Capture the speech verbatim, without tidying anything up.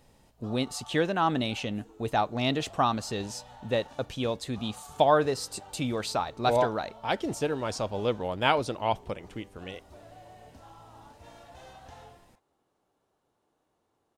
win, secure the nomination with outlandish promises that appeal to the farthest to your side, left well, or right. I consider myself a liberal, and that was an off-putting tweet for me.